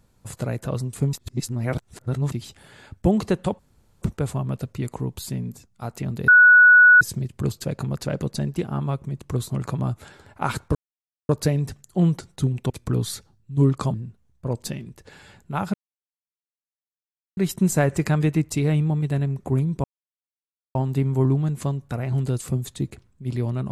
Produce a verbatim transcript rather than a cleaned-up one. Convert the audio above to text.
auf dreitausendfünfzig bis noch vernünftig. Punkte Top-Performer der Peer Group sind A T und S mit plus zwei Komma zwei Prozent, die A M A G mit plus null Komma acht Prozent und Zoomtop plus null Komma neun Prozent. Nachrichtenseite haben wir die C H Immo mit einem Green Bond im Volumen von dreihundertfünfzig Millionen